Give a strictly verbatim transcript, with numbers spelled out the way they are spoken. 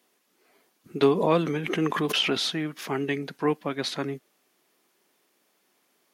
Though all militant groups received funding, the pro-Pakistani